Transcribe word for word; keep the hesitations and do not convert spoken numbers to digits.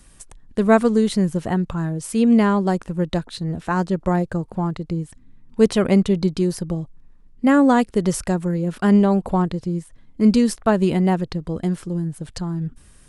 The revolutions of empires seem now like the reduction of algebraical quantities, which are interdeducible, now like the discovery of unknown quantities induced by the inevitable influence of time.